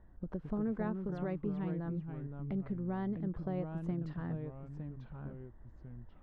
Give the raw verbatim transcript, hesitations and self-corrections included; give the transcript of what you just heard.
But the phonograph was right behind them and could run and play at the same time.